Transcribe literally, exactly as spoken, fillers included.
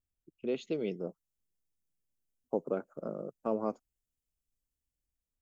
Kireçli miydi? Toprak. Ha, tam hat.